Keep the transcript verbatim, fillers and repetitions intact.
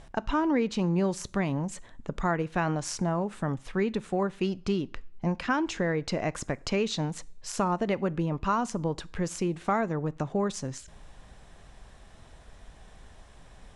Upon reaching Mule Springs, the party found the snow from three to four feet deep, and contrary to expectations, saw that it would be impossible to proceed farther with the horses.